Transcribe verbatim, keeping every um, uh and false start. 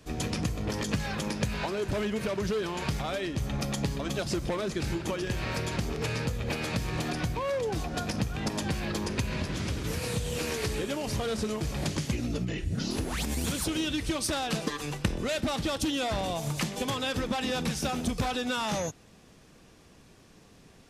On avait promis de vous faire bouger, hein. Allez, on va tenir ces promesses, qu'est-ce que vous croyez? Ouh. Les démonstrations là, c'est nous. Le souvenir du Cursal, Ray Parker Junior Come on, everybody up, it's time to party now.